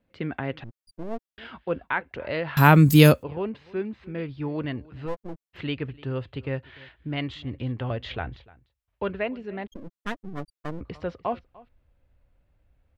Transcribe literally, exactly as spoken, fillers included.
dem Alter. Und aktuell haben wir rund fünf Millionen pflegebedürftige Menschen in Deutschland. Und wenn diese Menschen ins Krankenhaus kommen, ist das oft